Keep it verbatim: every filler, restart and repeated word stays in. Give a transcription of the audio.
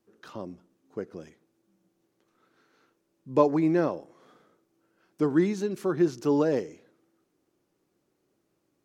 come quickly. But we know the reason for his delay